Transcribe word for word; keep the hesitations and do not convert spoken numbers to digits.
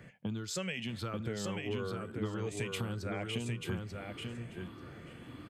And there's some agents out there, some agents out there, the real estate transaction, real estate transaction.